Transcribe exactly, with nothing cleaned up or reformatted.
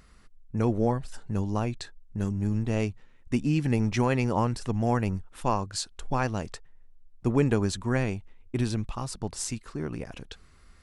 No warmth, no light, no noonday, the evening joining on to the morning, fogs, twilight. The window is gray. It is impossible to see clearly at it.